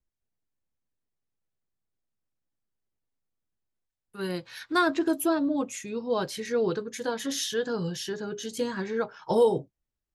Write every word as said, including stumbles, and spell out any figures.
对，那这个钻木取火，其实我都不知道是石头和石头之间，还是说，哦，